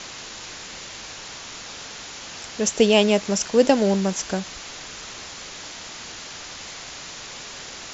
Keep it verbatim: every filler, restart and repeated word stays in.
расстояние от москвы до мурманска